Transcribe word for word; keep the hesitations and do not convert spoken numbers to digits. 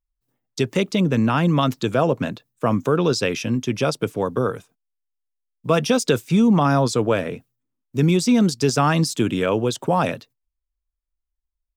depicting the nine-month development from fertilization to just before birth. But just a few miles away, the museum's design studio was quiet.